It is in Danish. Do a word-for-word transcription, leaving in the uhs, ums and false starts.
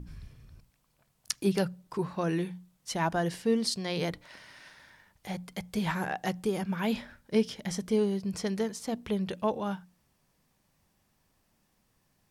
ikke at kunne holde til arbejde. Følelsen af, at, at, at, det, har, at det er mig. Ikke? Altså, det er jo en tendens til at blinde over